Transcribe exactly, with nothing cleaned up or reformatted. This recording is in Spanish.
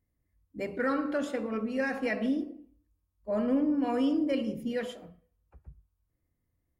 De pronto se volvió hacia mí con un mohín delicioso.